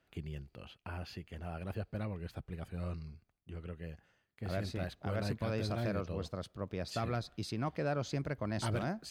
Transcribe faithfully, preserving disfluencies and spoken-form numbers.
quinientos. Así que nada, gracias Pera, porque esta explicación yo creo que, que a, ver si, a ver si podéis haceros vuestras propias tablas sí. Y si no, quedaros siempre con esto. A ver, ¿eh?